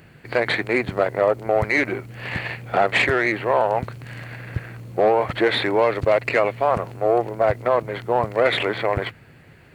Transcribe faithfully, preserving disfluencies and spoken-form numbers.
He thinks he needs McNaughton more than you do. I'm sure he's wrong. More just as he was about Califano. Moreover, McNaughton is going restless on his